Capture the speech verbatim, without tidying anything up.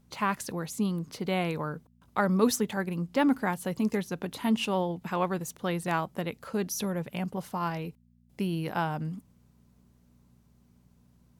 attacks that we're seeing today or are mostly targeting Democrats, I think there's a potential, however this plays out, that it could sort of amplify the um,